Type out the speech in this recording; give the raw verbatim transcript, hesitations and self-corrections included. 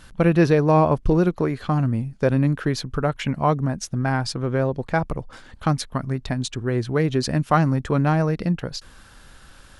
but it is a law of political economy that an increase of production augments the mass of available capital, consequently tends to raise wages, and finally to annihilate interest.